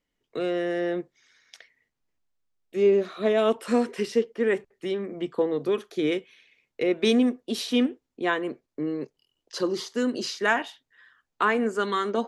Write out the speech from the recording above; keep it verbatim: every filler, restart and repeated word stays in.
Eee, eee, hayata teşekkür ettiğim bir konudur ki, eee, benim işim, yani, ımm, çalıştığım işler aynı zamanda